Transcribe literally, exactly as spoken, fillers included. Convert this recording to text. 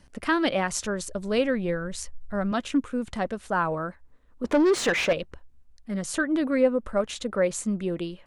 The comet asters of later years are a much improved type of flower with a looser shape and a certain degree of approach to grace and beauty.